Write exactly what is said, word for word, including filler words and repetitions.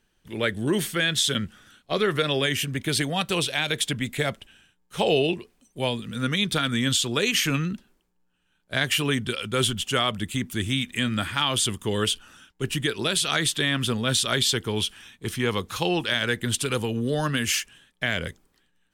like roof vents and other ventilation because they want those attics to be kept cold. Well, in the meantime, the insulation actually d- does its job to keep the heat in the house, of course, but you get less ice dams and less icicles if you have a cold attic instead of a warmish attic.